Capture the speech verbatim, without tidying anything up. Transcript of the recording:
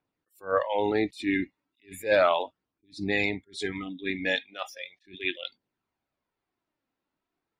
refer only to Yvel, whose name presumably meant nothing to Leland.